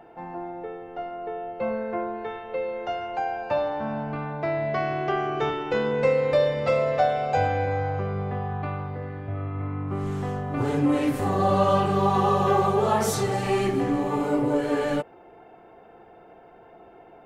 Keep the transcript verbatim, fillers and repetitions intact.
When we follow our Savior.